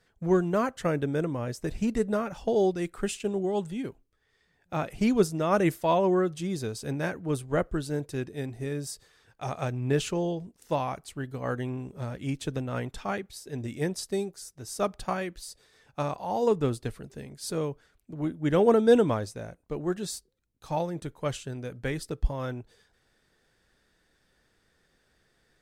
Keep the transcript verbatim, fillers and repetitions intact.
we're not trying to minimize that he did not hold a Christian worldview. Uh, he was not a follower of Jesus, and that was represented in his uh, initial thoughts regarding uh, each of the nine types and the instincts, the subtypes, uh, all of those different things. So we, we don't want to minimize that, but we're just calling to question that based upon